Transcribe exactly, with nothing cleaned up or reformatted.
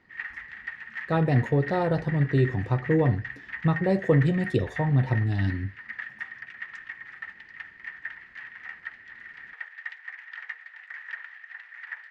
การแบ่งโควต้ารัฐมนตรีของพรรคร่วมมักได้คนที่ไม่เกี่ยวข้องมาทำงาน